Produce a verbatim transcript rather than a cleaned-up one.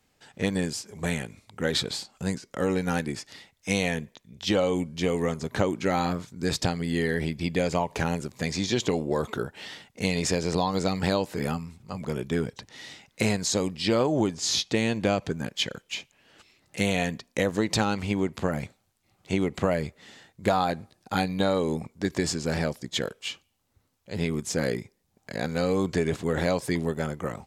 in his, man, gracious, I think it's early nineties. And Joe, Joe runs a coat drive this time of year. He he does all kinds of things. He's just a worker. And he says, as long as I'm healthy, I'm I'm going to do it. And so Joe would stand up in that church. And every time he would pray, he would pray, God, I know that this is a healthy church. And he would say, I know that if we're healthy, we're going to grow.